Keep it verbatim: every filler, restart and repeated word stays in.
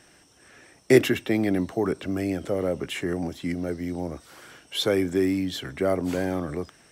interesting and important to me and thought I would share them with you. Maybe you want to save these or jot them down or look